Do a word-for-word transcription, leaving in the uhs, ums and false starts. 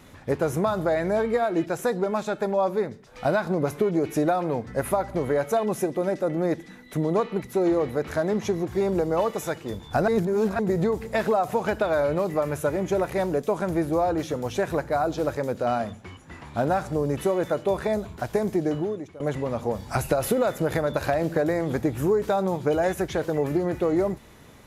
את הזמן והאנרגיה להתעסק במה שאתם אוהבים. אנחנו בסטודיו צילמנו, הפקנו ויצרנו סרטוני תדמית, תמונות מקצועיות ותכנים שיווקיים למאות עסקים. אנחנו נדבר לכם בדיוק איך להפוך את הרעיונות והמסרים שלכם לתוכן ויזואלי שמושך לקהל שלכם את העין. אנחנו ניצור את התוכן, אתם תדאגו להשתמש בו נכון. אז תעשו לעצמכם את החיים קלים ותקבעו איתנו ולעסק שאתם עובדים איתו יום